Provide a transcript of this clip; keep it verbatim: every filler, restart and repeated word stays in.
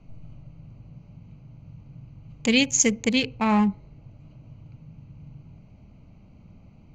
тридцать три а